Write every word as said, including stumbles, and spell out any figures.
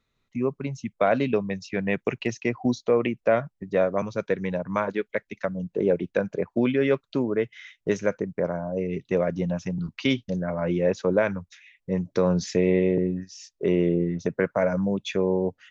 motivo principal y lo mencioné porque es que justo ahorita ya vamos a terminar mayo prácticamente y ahorita entre julio y octubre es la temporada de, de ballenas en Nuquí, en la bahía de Solano. Entonces eh, se prepara mucho